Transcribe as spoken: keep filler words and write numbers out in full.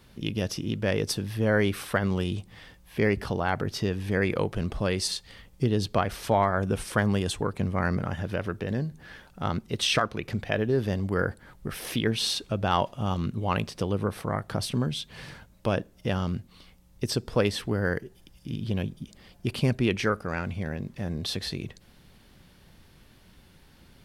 You get to eBay, it's a very friendly, very collaborative, very open place. It is by far the friendliest work environment I have ever been in. Um, it's sharply competitive, and we're we're fierce about um, wanting to deliver for our customers. But um, it's a place where you know you can't be a jerk around here and, and succeed.